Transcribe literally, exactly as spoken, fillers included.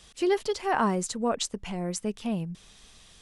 She lifted her eyes to watch the pair as they came.